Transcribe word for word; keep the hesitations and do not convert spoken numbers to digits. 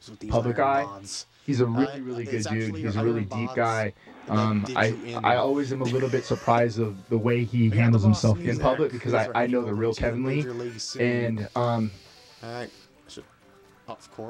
public eye. He's a really, really good dude. He's a really deep guy. Um, I I always am a little bit surprised of the way he handles himself in public because I, I know the real Kevin Lee. And um, of course.